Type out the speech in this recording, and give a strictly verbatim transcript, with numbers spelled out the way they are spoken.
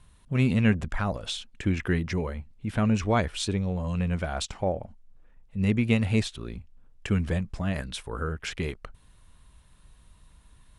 When he entered the palace, to his great joy, he found his wife sitting alone in a vast hall, and they began hastily to invent plans for her escape.